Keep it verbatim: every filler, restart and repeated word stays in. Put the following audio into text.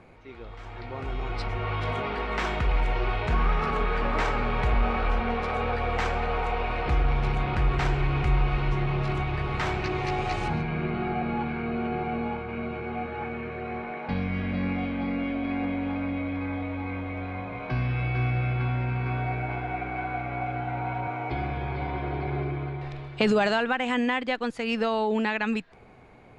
Figa, buonanotte. Eduardo Álvarez Aznar ya ha conseguido una gran victoria.